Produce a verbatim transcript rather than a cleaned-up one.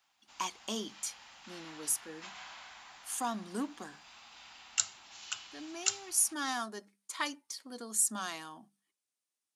At eight, Nina whispered. From Looper. The mayor smiled a tight little smile.